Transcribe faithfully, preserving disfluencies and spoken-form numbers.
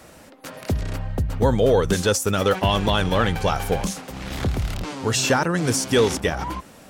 We're more than just another online learning platform. We're shattering the skills gap